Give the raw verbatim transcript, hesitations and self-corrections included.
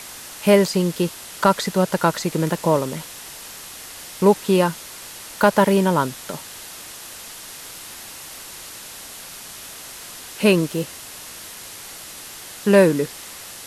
Helsinki, kaksituhattakaksikymmentäkolme. Lukija Katariina Lantto. Henki. Löyly.